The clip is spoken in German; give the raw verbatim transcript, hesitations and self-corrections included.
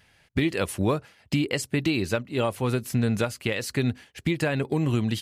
Bild erfuhr, die S P D samt ihrer Vorsitzenden Saskia Esken spielte eine unrühmliche